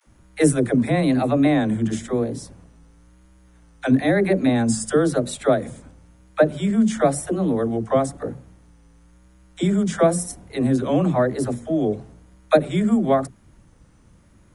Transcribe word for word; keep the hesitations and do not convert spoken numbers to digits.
is the companion of a man who destroys. An arrogant man stirs up strife, but he who trusts in the Lord will prosper. He who trusts in his own heart is a fool, but he who walks